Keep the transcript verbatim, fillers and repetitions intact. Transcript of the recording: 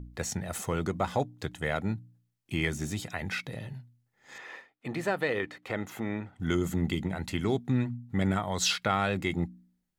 dessen Erfolge behauptet werden, ehe sie sich einstellen. In dieser Welt kämpfen Löwen gegen Antilopen, Männer aus Stahl gegen